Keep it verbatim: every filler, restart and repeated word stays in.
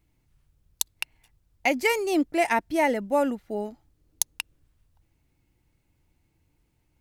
Edze nim kple apia le bɔlu ƒom.